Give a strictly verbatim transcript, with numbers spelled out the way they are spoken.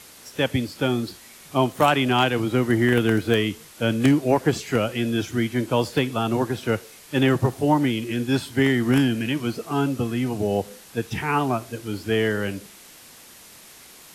stepping stones. On Friday night, I was over here. There's a, a new orchestra in this region called State Line Orchestra, and they were performing in this very room, and it was unbelievable, the talent that was there. And